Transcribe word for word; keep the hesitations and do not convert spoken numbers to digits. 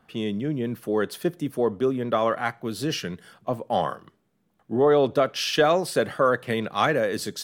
European Union for its fifty-four billion dollars acquisition of Arm. Royal Dutch Shell said Hurricane Ida is expected